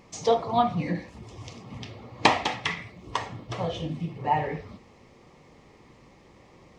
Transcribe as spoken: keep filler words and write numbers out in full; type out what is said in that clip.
stuck on here. Probably shouldn't beat the battery.